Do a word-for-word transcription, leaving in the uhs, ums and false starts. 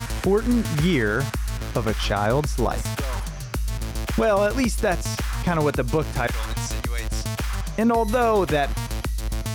important year of a child's life. Well, at least that's kind of what the book title insinuates. And although that